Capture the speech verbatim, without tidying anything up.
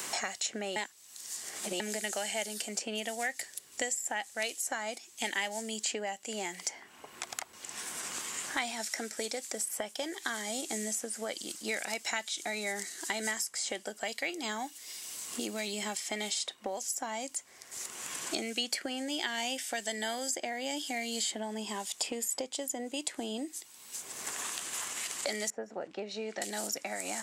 patch made. I'm going to go ahead and continue to work this right side, and I will meet you at the end. I have completed the second eye, and this is what you, your eye patch or your eye mask should look like right now, where you have finished both sides. In between the eye, for the nose area here, you should only have two stitches in between, and this is what gives you the nose area.